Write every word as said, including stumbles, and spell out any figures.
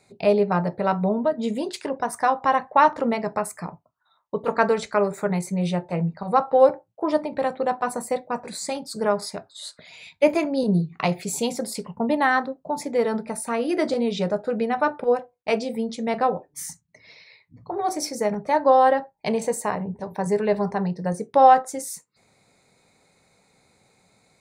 é elevada pela bomba de vinte quilopascal para quatro megapascal. O trocador de calor fornece energia térmica ao vapor, cuja temperatura passa a ser quatrocentos graus Celsius. Determine a eficiência do ciclo combinado, considerando que a saída de energia da turbina a vapor é de vinte megawatts. Como vocês fizeram até agora, é necessário, então, fazer o levantamento das hipóteses,